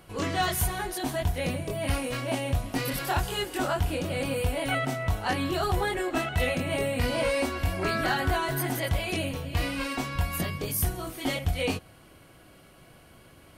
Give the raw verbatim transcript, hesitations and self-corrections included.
ولا سانزو فدي ترتاكب دعاكي أيوم نبدي ويا لا تزدي سدي سوف لدي